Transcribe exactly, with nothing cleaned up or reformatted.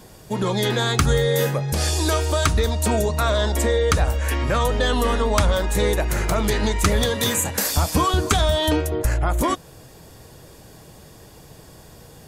Who don't in a grave? Enough of them too haunted. Now them run wanted. And make me tell you this, a full time, a full